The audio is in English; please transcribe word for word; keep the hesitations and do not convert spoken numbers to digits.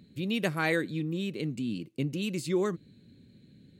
If you need to hire, you need Indeed. Indeed is your